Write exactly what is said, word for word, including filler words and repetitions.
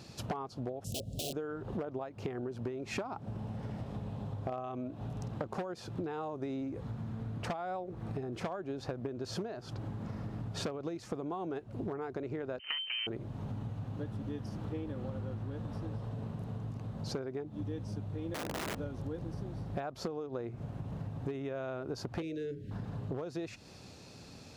responsible for their red light cameras being shot. Um, of course, now the trial and charges have been dismissed, so at least for the moment, we're not going to hear that. But you did subpoena one of those witnesses? Say it again? You did subpoena one of those witnesses? Absolutely. The, uh, the subpoena was issued